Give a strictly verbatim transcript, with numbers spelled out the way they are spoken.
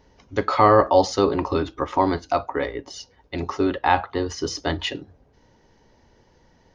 The car also includes performance upgrades include active suspension.